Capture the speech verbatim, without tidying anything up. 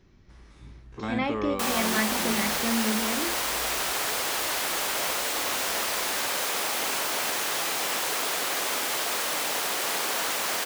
Can I take the M R T to National Museum?